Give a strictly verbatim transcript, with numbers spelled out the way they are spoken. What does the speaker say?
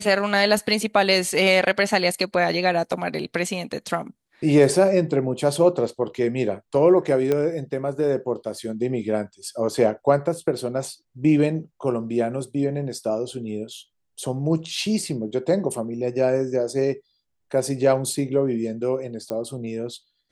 ser una de las principales eh, represalias que pueda llegar a tomar el presidente Trump. Y esa entre muchas otras, porque mira, todo lo que ha habido en temas de deportación de inmigrantes, o sea, cuántas personas viven, colombianos viven en Estados Unidos, son muchísimos. Yo tengo familia ya desde hace casi ya un siglo viviendo en Estados Unidos